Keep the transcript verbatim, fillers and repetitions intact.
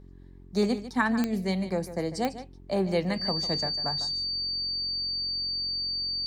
Gelip kendi yüzlerini gösterecek, evlerine kavuşacaklar.